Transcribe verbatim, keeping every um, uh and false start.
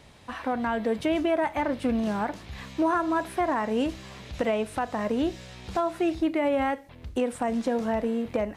Ronaldo Joybera R Junior, Muhammad Ferrari, Bray Fatari, Taufik Hidayat, Irfan Jauhari, dan